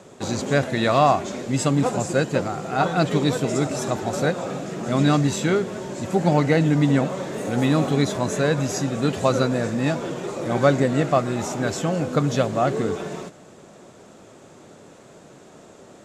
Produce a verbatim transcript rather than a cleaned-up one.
J'espère qu'il y aura huit cent mille Français, un, un touriste sur deux qui sera français. Et on est ambitieux, il faut qu'on regagne le million, le million de touristes français d'ici les deux trois années à venir. Et on va le gagner par des destinations comme Djerba, que